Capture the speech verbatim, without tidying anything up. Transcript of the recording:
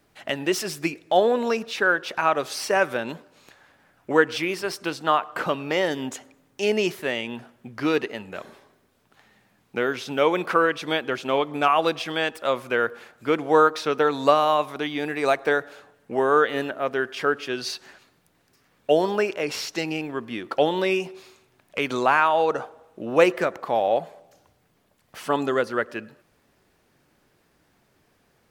And this is the only church out of seven where Jesus does not commend anything good in them. There's no encouragement, there's no acknowledgement of their good works or their love or their unity like there were in other churches. Only a stinging rebuke, only a loud wake-up call from the resurrected